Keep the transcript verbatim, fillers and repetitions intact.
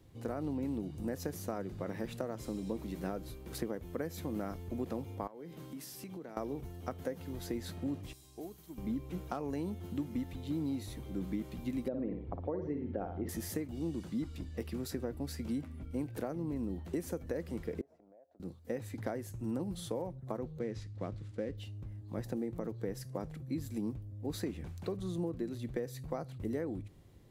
Entrar no menu necessário para a restauração do banco de dados, você vai pressionar o botão Power e segurá-lo até que você escute outro bip além do bip de início, do bip de ligamento. Após ele dar esse segundo bip, é que você vai conseguir entrar no menu. Essa técnica, esse método é eficaz não só para o P S quatro Fat, mas também para o P S quatro Slim, ou seja, todos os modelos de P S quatro ele é útil.